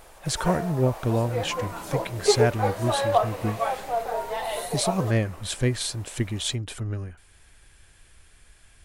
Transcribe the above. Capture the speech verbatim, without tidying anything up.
As Carton walked along the street, thinking sadly of Lucy's new grief, he saw a man whose face and figure seemed familiar.